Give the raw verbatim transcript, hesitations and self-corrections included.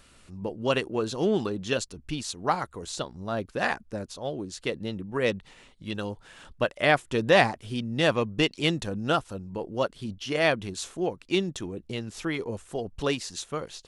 But what it was only just a piece of rock or something like that, that's always getting into bread, you know. But after that, he never bit into nothing but what he jabbed his fork into it in three or four places first.